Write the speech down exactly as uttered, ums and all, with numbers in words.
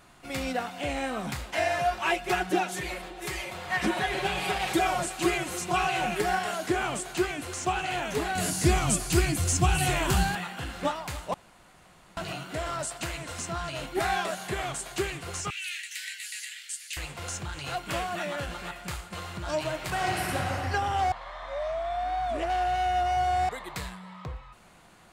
Mira él, I got the girls drink money, girls drink money, girls drink money, girls drink money, girls drink money, oh my face, no.